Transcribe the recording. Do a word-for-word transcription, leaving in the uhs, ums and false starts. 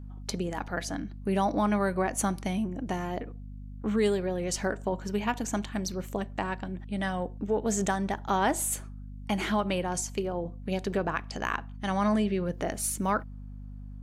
to be that person. We don't want to regret something that really, really is hurtful, because we have to sometimes reflect back on, you know, what was done to us and how it made us feel. We have to go back to that. And I want to leave you with this. Mark